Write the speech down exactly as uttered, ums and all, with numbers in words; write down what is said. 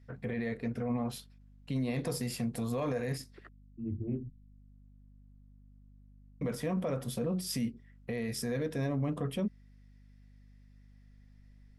creería que entre unos quinientos seiscientos dólares. Ujú. Inversión para tu salud, sí. Eh, se debe tener un buen colchón.